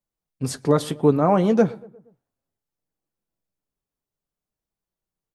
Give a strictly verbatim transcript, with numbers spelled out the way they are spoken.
Não se classificou não ainda?